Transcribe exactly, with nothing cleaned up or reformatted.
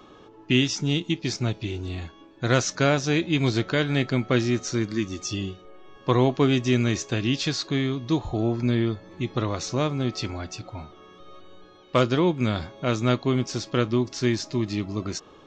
песни и песнопения, рассказы и музыкальные композиции для детей, проповеди на историческую, духовную и православную тематику. Подробно ознакомиться с продукцией студии благословения